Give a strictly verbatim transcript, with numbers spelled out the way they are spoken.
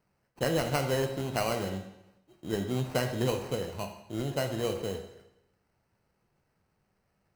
想想看，这些新台湾人也已经三十六岁哈，已经三十六岁。